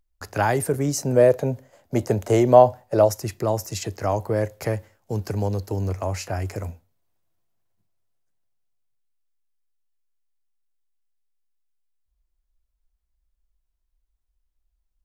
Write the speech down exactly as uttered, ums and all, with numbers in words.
drei verwiesen werden mit dem Thema elastisch-plastische Tragwerke unter monotoner Laststeigerung.